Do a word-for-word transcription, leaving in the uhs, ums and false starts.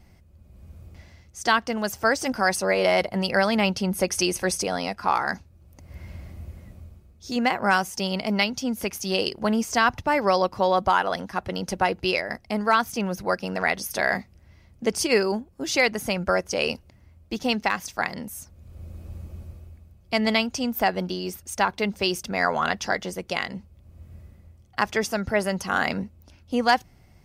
Stockton was first incarcerated in the early nineteen sixties for stealing a car. He met Rothstein in nineteen sixty-eight when he stopped by Rolla-Cola Bottling Company to buy beer, and Rothstein was working the register. The two, who shared the same birth date, became fast friends. In the nineteen seventies, Stockton faced marijuana charges again. After some prison time, he left